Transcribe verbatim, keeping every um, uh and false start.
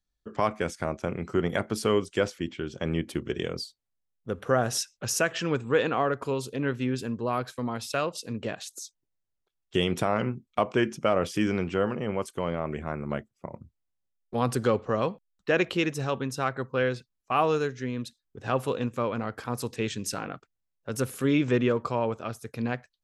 podcast content, including episodes, guest features, and YouTube videos. The Press, a section with written articles, interviews, and blogs from ourselves and guests. Game Time, updates about our season in Germany and what's going on behind the microphone. Want to Go Pro, dedicated to helping soccer players follow their dreams with helpful info in our consultation sign-up. That's a free video call with us to connect